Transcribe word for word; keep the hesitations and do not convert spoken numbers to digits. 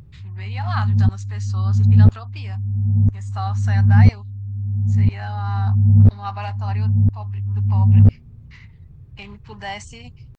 Viveria lá, ajudando as pessoas em filantropia. Porque só, só ia dar eu. Seria uma- um laboratório pobre, do pobre. Quem me pudesse